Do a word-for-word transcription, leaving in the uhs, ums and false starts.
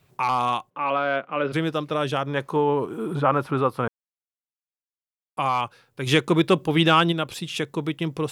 A, ale, ale zřejmě tam teda žádné jako, žádné civilizace. A takže jakoby to povídání napříč jakoby tím